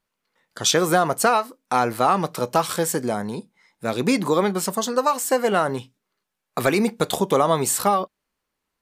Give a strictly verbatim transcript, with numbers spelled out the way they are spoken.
כאשר זה המצב, ההלוואה מטרתה חסד לעני, והריבית גורמת בסופו של דבר סבל לעני. אבל עם התפתחות עולם המסחר,